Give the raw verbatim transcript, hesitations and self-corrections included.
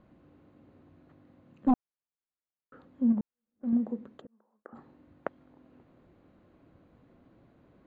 губки Боба.